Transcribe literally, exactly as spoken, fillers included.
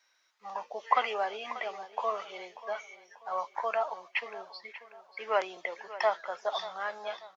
ngo kuko ribarinda mu korohereza abakora ubucuruzi ribarinda gutakaza umwanya